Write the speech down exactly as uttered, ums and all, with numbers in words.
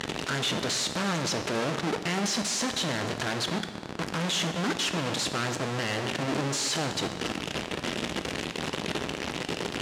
I should despise a girl who answered such an advertisement, but I should much more despise the man who inserted them.